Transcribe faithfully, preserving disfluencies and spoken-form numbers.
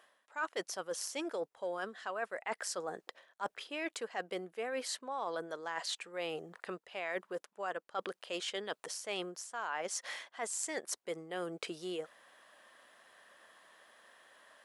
Profits of a single poem, however excellent, appear to have been very small in the last reign compared with what a publication of the same size has since been known to yield.